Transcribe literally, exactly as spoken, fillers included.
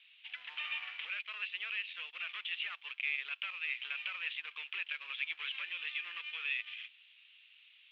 Buenas tardes, señores, o buenas noches ya, porque la tarde, la tarde ha sido completa con los equipos españoles y uno no puede...